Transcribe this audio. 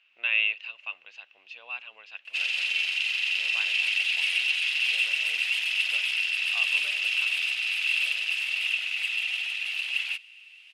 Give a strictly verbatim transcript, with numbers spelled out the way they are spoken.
ในทางฝั่งบริษัทผมเชื่อว่าทางบริษัทกำลังจะมีนโยบายในการปกป้องบริษัทเพื่อไม่ให้เกิดเอ่อเพื่อไม่ให้มันพัง